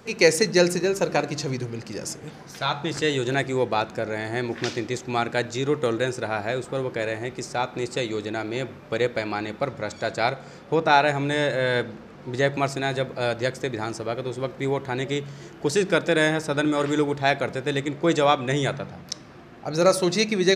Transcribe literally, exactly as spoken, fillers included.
कि कैसे जल्द से जल्द सरकार की छवि धूमिल की जा सके। सात निश्चय योजना की वो बात कर रहे हैं। मुख्यमंत्री नीतीश कुमार का जीरो टॉलरेंस रहा है, उस पर वो कह रहे हैं कि सात निश्चय योजना में बड़े पैमाने पर भ्रष्टाचार होता आ रहा है। हमने विजय कुमार सिन्हा जब अध्यक्ष थे विधानसभा का, तो उस वक्त भी वो उठाने की कोशिश करते रहे हैं सदन में, और भी लोग उठाया करते थे, लेकिन कोई जवाब नहीं आता था। अब ज़रा सोचिए कि विजय